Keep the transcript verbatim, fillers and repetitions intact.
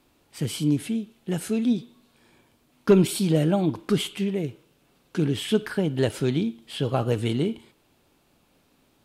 ça signifie la folie. Comme si la langue postulait que le secret de la folie sera révélé